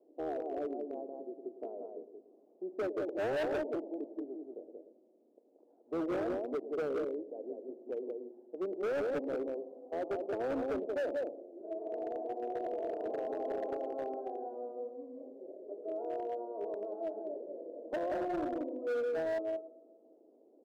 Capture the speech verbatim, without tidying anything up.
Ah, now you're back to society. He says that all the books that Jesus said, the ones that say, that is to say, of the information are the signs themselves.